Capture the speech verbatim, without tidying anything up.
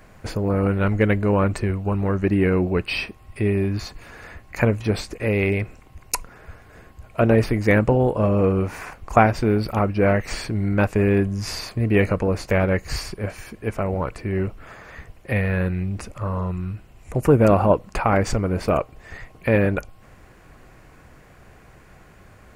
this alone. I'm going to go on to one more video, which is kind of just a a nice example of classes, objects, methods, maybe a couple of statics if if I want to, and um, hopefully that'll help tie some of this up. And